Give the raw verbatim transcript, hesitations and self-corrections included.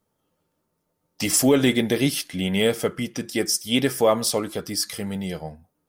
Die vorliegende Richtlinie verbietet jetzt jede Form solcher Diskriminierung.